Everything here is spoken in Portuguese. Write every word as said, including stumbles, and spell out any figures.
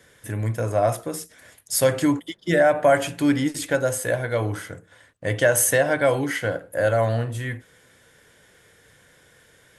entre muitas aspas. Só que o que que é a parte turística da Serra Gaúcha? É que a Serra Gaúcha era onde